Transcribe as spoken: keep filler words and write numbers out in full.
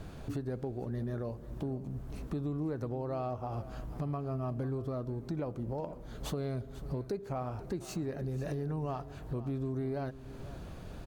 ဖြစ်တဲ့ပုံကိုအနေနဲ့တော့သူပြည်သူလူရဲ့သဘောထားဟာမမှန်ကန်ကန်ဘယ်လိုဆိုတာသူသိလောက်ပြီပေါ့ဆိုရင်ဟိုတိတ်ခါတိတ်ရှိတဲ့အနေနဲ့အရင်တော့ကဟိုပြည်သူတွေက